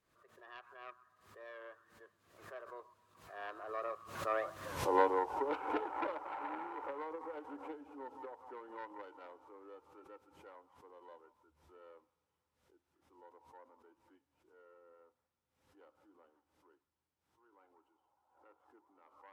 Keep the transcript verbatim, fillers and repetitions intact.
Six and a half now. They're just incredible. Um, a lot of, sorry. A lot of, a lot of educational stuff going on right now, so that's a, that's a challenge, but I love it. It's, uh, it's, it's a lot of fun, and they speak, uh, yeah, two languages, three, three languages. That's good enough.